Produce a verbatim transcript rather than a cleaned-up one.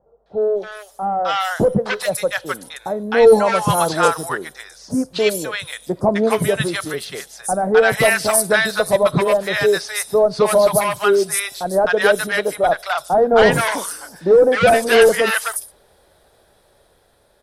who are putting the effort in. I know how much hard work it is. Keep doing it. The community appreciates it. And I hear sometimes when people come up here and they say, so and so come up on stage, and they have to get people to clap. I know. The only time we hear from